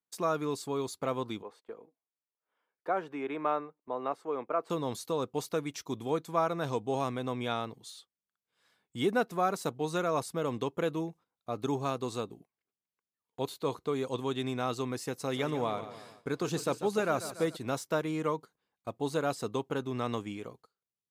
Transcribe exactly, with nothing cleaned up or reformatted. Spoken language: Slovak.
slávil svojou spravodlivosťou. Každý Riman mal na svojom pracovnom stole postavičku dvojtvárneho boha menom Janus. Jedna tvár sa pozerala smerom dopredu a druhá dozadu. Od tohto je odvodený názov mesiaca január, pretože sa pozerá späť na starý rok a pozerá sa dopredu na nový rok.